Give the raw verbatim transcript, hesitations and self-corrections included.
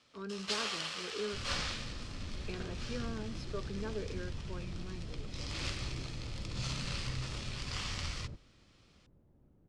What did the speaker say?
Onondaga were Iroquois, and the Hurons spoke another Iroquoian language.